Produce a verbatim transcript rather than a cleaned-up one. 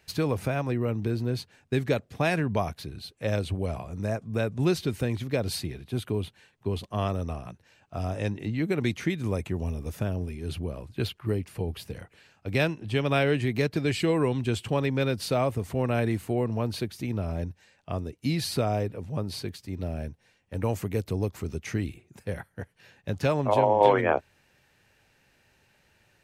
still a family-run business. They've got planter boxes as well. And that, that list of things, you've got to see it. It just goes goes on and on. Uh, and you're going to be treated like you're one of the family as well. Just great folks there. Again, Jim and I urge you to get to the showroom just twenty minutes south of four ninety-four and one sixty-nine on the east side of one sixty-nine. And don't forget to look for the tree there. And tell them, Jim. Oh, Jim, yeah.